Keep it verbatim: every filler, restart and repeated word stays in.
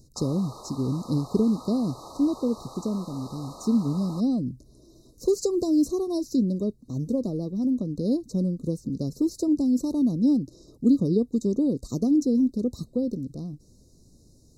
지금. 예, 그러니까 선거법을 바꾸자는 겁니다. 지금 뭐냐면 소수정당이 살아날 수 있는 걸 만들어달라고 하는 건데 저는 그렇습니다. 소수정당이 살아나면 우리 권력구조를 다당제 형태로 바꿔야 됩니다.